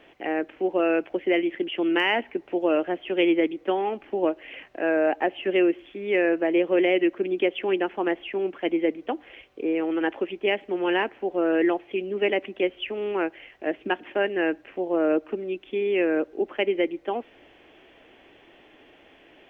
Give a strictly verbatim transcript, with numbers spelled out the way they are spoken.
euh, pour euh, procéder à la distribution de masques, pour euh, rassurer les habitants, pour euh, assurer aussi euh, bah, les relais de communication et d'information auprès des habitants. Et on en a profité à ce moment-là pour euh, lancer une nouvelle application euh, smartphone pour euh, communiquer euh, auprès des habitants